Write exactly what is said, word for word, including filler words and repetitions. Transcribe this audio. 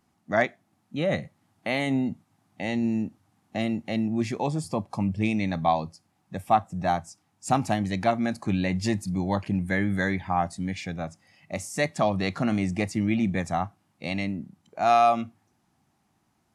right? Yeah. And and and and we should also stop complaining about the fact that sometimes the government could legit be working very, very hard to make sure that a sector of the economy is getting really better, and then um